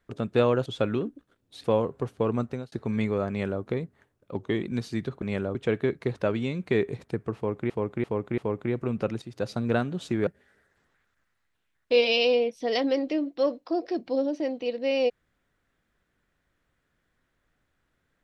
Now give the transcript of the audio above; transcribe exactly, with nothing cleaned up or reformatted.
Importante ahora su salud. Por favor, por favor, manténgase conmigo, Daniela, ¿ok? Ok, necesito Daniela, escuchar que, que está bien, que este, por favor, quería, por favor, quería, por favor, quería por favor, quería preguntarle si está sangrando, si ve. Eh, solamente un poco que puedo sentir de